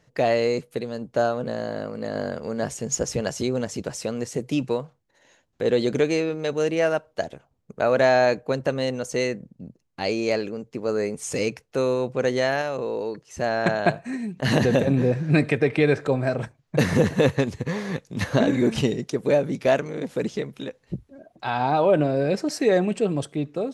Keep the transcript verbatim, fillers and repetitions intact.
Nunca he experimentado una, una, una sensación así, una situación de ese tipo, pero yo creo que me podría adaptar. Ahora cuéntame, no sé, ¿hay algún tipo de insecto por allá? O quizá Depende de qué te quieres comer. no, algo que, que pueda picarme, por ejemplo. Ah, bueno, eso sí, hay muchos mosquitos.